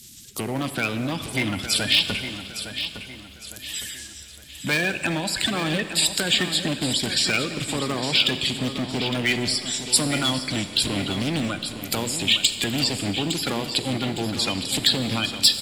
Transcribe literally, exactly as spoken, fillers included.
Corona-Fälle nach Weihnachtsfester. Wer eine Maske hat, der schützt nicht nur sich selber vor einer Ansteckung mit dem Coronavirus, sondern auch die Leute rund um ihn herum. Das ist die Devise vom Bundesrat und dem Bundesamt für Gesundheit.